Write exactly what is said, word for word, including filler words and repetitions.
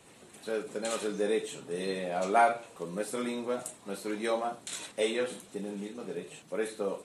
Entonces, tenemos el derecho de hablar con nuestra lengua, nuestro idioma. Ellos tienen el mismo derecho. Por esto